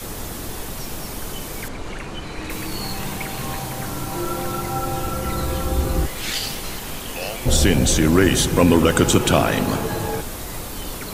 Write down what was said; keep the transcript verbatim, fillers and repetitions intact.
Since erased from the records of time,